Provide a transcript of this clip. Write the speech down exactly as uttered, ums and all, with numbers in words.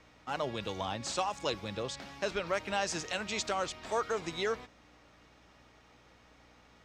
Final window line, Softlight Windows, has been recognized as Energy Star's Partner of the Year